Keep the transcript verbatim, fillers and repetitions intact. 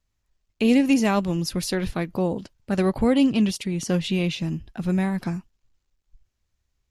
Eight of these albums were certified gold by the Recording Industry Association of America.